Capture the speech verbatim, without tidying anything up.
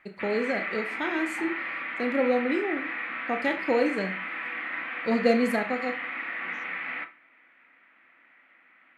Qualquer coisa eu faço, sem problema nenhum. Qualquer coisa. Organizar qualquer